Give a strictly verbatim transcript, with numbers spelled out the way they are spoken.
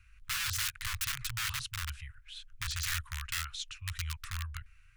Where is that contemptible husband of yours? Missus Harcourt asked, looking up from her book.